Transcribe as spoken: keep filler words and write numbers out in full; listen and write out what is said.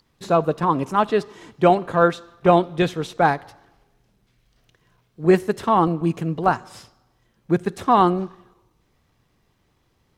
of the tongue. It's not just don't curse, don't disrespect. With the tongue, we can bless. With the tongue,